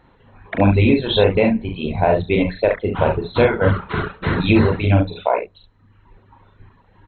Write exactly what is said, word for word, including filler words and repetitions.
When the user's identity has been accepted by the server, you will be notified.